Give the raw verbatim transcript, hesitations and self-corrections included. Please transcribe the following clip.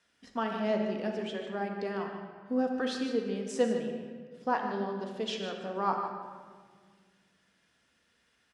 With my head the others are dragged down, who have preceded me in simony, flattened along the fissure of the rock.